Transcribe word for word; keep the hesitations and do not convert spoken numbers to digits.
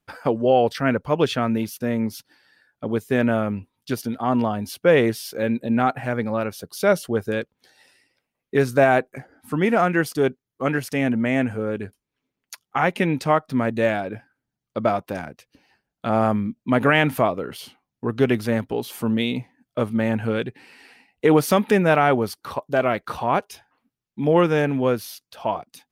a wall trying to publish on these things within um, just an online space and, and not having a lot of success with it, is that for me to understood, understand manhood, I can talk to my dad about that. Um, my grandfathers were good examples for me of manhood. It was something that I was, that I caught more than was taught.